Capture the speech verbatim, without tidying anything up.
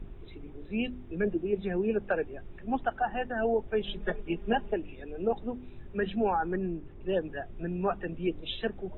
يزيد بمندوبية الجهوية للتربية. الملتقى هذا هو باش يتمثل في أن نأخذ مجموعة من التلامذة من معتمدية الشرق